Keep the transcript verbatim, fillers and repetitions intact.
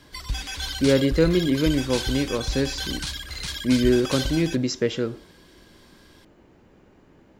We are determined even without finite losses, we will continue to be special.